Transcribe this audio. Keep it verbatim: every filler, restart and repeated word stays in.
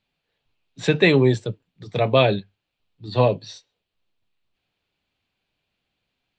Você tem o Insta do trabalho? Dos hobbies?